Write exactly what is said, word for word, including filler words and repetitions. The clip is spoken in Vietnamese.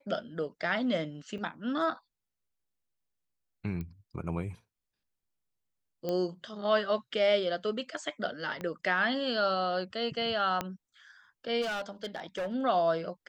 định được cái nền phim ảnh á. Ừm, mình đồng ý. Ừ, thôi ok, vậy là tôi biết cách xác định lại được cái ờ, cái cái um, cái ờ, thông tin đại chúng rồi. Ok,